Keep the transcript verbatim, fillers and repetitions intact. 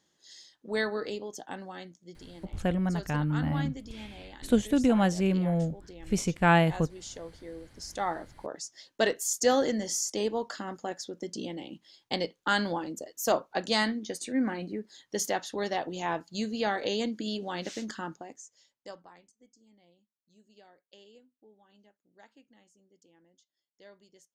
θέλουμε να κάνουμε. Στο στούντιο μαζί μου φυσικά έχω but it's still in this stable complex with the D N A and it unwinds it. So again, just to remind you, the steps were that we have U V R A and B wind up in complex. They'll bind to the D N A. U V R A will wind up recognizing the damage. There will be this